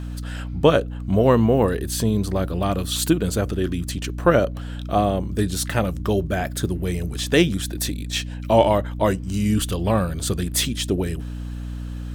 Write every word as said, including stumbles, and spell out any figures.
But more and more, it seems like a lot of students, after they leave teacher prep, um, they just kind of go back to the way in which they used to teach or, or, or used to learn. So they teach the way